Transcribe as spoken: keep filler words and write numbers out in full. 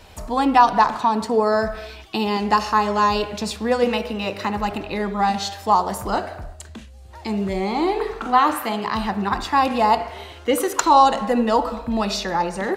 blend out that contour and the highlight, just really making it kind of like an airbrushed, flawless look. And then last thing I have not tried yet, this is called the Milk Moisturizer.